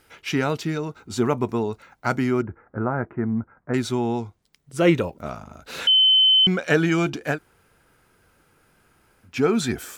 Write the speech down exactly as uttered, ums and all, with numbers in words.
Shealtiel, Zerubbabel, Abiud, Eliakim, Azor, Zadok, ah. Eliud, El- Joseph,